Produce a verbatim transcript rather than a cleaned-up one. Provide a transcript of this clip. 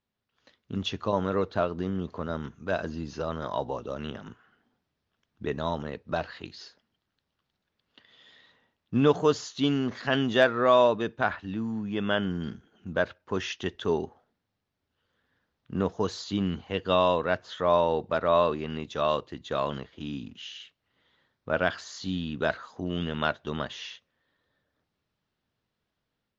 این چکامه را تقدیم می کنم به عزیزان آبادانیم به نام برخیز. نخستین خنجر را به پهلوی من بر پشت تو، نخستین حقارت را برای نجات جان خویش و رقصی بر خون مردمش